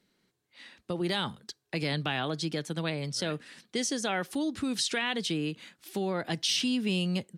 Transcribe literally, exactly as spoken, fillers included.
But we don't. Again, biology gets in the way. And so right. this is our foolproof strategy for achieving